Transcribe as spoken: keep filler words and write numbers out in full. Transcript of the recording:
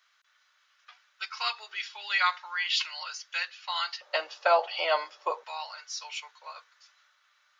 The club will be fully operational as Bedfont and Feltham Football and Social Club.